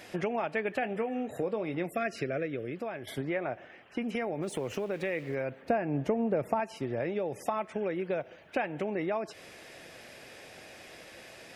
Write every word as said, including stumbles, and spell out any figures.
中啊，这个战中活动已经发起来了有一段时间了。今天我们所说的这个战中的发起人又发出了一个战中的邀请。